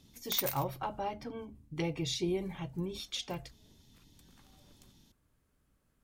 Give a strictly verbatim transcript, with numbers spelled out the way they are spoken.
Die juristische Aufarbeitung der Geschehen hat nicht stattgefunden.